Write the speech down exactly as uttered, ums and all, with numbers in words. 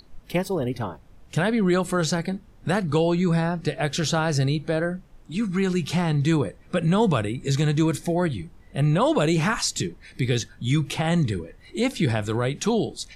Cancel anytime. Can I be real for a second? That goal you have to exercise and eat better, you really can do it. But nobody is going to do it for you. And nobody has to, because you can do it if you have the right tools.